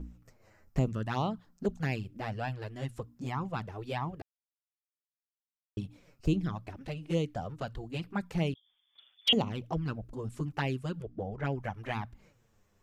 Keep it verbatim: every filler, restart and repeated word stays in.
Thêm vào đó, lúc này Đài Loan là nơi Phật giáo và Đạo giáo khiến họ cảm thấy ghê tởm và thù ghét Mackay. Với lại, ông là một người phương Tây với một bộ râu rậm rạp,